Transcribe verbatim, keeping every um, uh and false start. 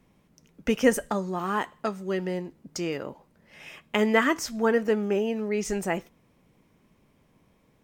because a lot of women do. And that's one of the main reasons I